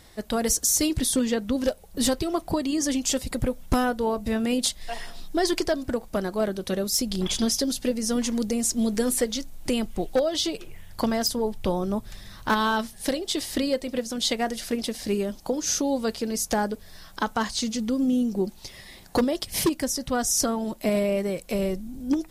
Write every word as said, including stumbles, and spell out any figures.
Sempre surge a dúvida, já tem uma coriza, a gente já fica preocupado, obviamente, mas o que está me preocupando agora, doutora, é o seguinte: nós temos previsão de mudança, mudança de tempo. Hoje começa o outono, a frente fria, tem previsão de chegada de frente fria, com chuva aqui no estado a partir de domingo. Como é que fica a situação é, é, num